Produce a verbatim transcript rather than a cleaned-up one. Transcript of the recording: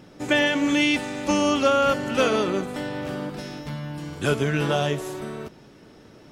Family full of love, another life